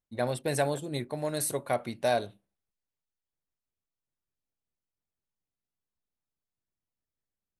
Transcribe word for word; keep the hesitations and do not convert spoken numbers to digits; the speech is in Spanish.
Digamos, pensamos unir como nuestro capital.